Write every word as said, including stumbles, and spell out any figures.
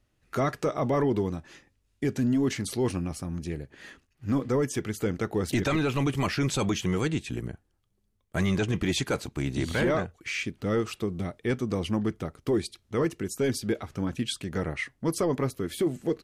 как-то оборудовано. Это не очень сложно на самом деле. Но давайте себе представим такой аспект. И там не должно быть машин с обычными водителями. Они не должны пересекаться, по идее, правильно? Я считаю, что да, это должно быть так. То есть, давайте представим себе автоматический гараж. Вот самое простое. Все, вот